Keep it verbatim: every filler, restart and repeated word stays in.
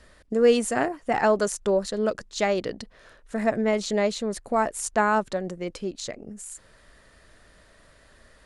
Louisa, the eldest daughter, looked jaded, for her imagination was quite starved under their teachings.